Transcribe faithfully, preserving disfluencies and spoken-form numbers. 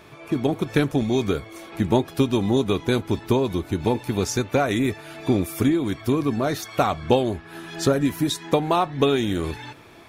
Que bom que o tempo muda, que bom que tudo muda o tempo todo, que bom que você tá aí com frio e tudo, mas tá bom. Só é difícil tomar banho.